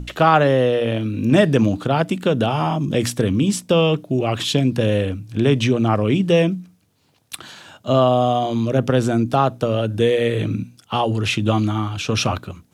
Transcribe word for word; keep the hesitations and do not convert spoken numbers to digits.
care nedemocratică, da, extremistă, cu accente legionaroide, uh, reprezentată de Aur și doamna Șoșoacă.